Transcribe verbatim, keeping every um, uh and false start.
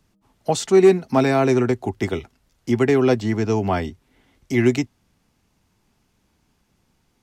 Australian മലയാളികളുടെ കുട്ടികൾ ഇവിടെയുള്ള ജീവിതവുമായി ഇഴുകി